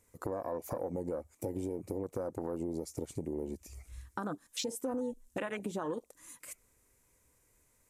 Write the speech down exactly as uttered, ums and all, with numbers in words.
taková alfa omega. Takže tohle já považuji za strašně důležitý. Ano, všestranný Radek Žalud,